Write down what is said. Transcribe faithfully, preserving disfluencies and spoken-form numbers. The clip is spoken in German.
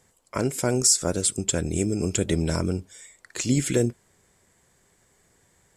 Anfangs war das Unternehmen unter dem Namen "Cleveland